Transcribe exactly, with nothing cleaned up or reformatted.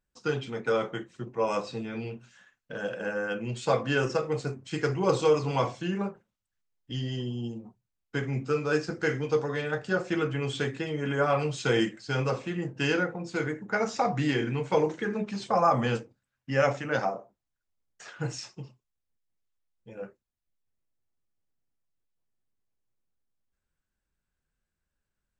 bastante naquela época que fui para lá, assim, eu não, é, é, não sabia, sabe quando você fica duas horas numa fila e perguntando, aí você pergunta para alguém, aqui é a fila de não sei quem, ele, ah, não sei, você anda a fila inteira, quando você vê que o cara sabia, ele não falou porque ele não quis falar mesmo, e era a fila errada. Assim, é.